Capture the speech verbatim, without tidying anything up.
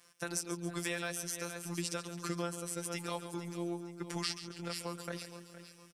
dann ist irgendwo gewährleistet, dass du dich darum kümmerst, dass das Ding auch irgendwo gepusht wird und erfolgreich.